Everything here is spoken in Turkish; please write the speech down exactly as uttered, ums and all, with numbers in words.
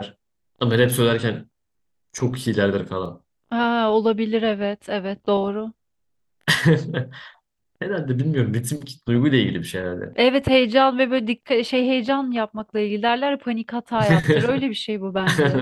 Ama rap söylerken çok iyilerdir falan. Aa, olabilir, evet evet, doğru. Herhalde bilmiyorum. Ritim duyguyla ilgili bir şey herhalde. Evet, heyecan ve böyle dikkat şey heyecan yapmakla ilgili derler ya, panik hata yaptır. Öyle bir şey bu bence.